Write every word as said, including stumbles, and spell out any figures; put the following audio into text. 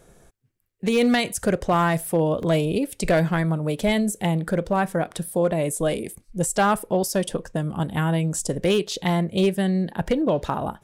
The inmates could apply for leave to go home on weekends and could apply for up to four days leave. The staff also took them on outings to the beach and even a pinball parlour.